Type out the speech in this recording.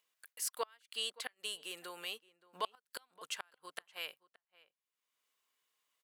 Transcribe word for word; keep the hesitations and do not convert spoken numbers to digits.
Squash کی ٹھنڈی گیندوں میں بہت کم اچھال ہوتا ہے۔